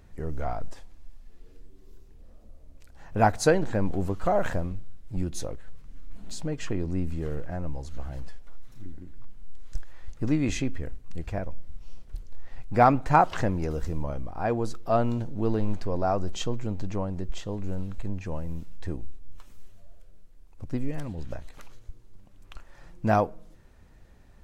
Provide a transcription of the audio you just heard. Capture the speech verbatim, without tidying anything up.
your God. Raktzeinchem uvekarchem yutzag. Just make sure you leave your animals behind. Mm-hmm. You leave your sheep here, your cattle. Gam tapchem yelechim. I was unwilling to allow the children to join. The children can join too. But leave your animals back. Now,